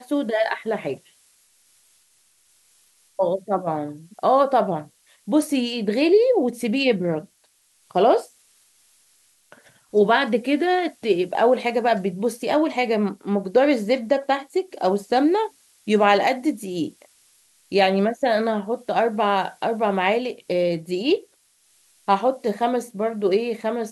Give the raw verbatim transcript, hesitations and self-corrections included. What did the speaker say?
ده احلى حاجه. اه طبعا، اه طبعا. بصي يتغلي وتسيبيه يبرد. خلاص. وبعد كده تبقى اول حاجه بقى بتبصي، اول حاجه م- مقدار الزبده بتاعتك او السمنه يبقى على قد دقيق. يعني مثلا انا هحط اربع اربع معالق آه، دقيق. هحط خمس برضو ايه خمس